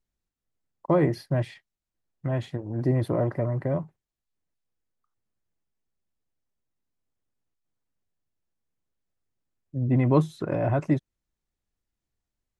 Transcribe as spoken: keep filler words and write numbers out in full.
كويس، ماشي. ماشي، اديني سؤال كمان كده. اديني، بص، آه، هات لي.